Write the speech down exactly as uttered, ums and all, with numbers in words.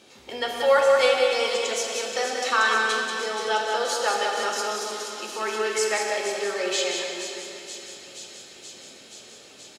And the fourth thing is just give them time to build up those stomach muscles before you expect any duration.